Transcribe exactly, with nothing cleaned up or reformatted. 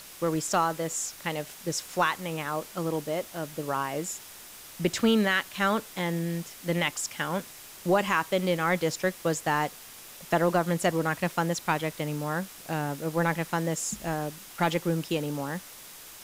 where we saw this kind of this flattening out a little bit of the rise. Between that count and the next count, what happened in our district was that the federal government said, we're not going to fund this project anymore. Uh, we're not going to fund this uh, Project Roomkey anymore.